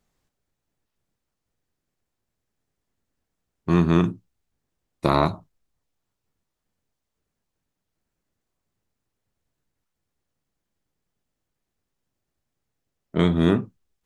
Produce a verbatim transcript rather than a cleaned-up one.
Uhum, tá. Uhum.